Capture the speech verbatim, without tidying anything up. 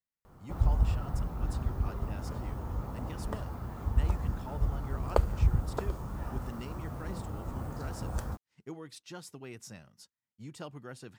You call the shots on what's in your podcast queue. And guess what? Now you can call them on your auto insurance too with the Name Your Price tool from Progressive. It works just the way it sounds. You tell Progressive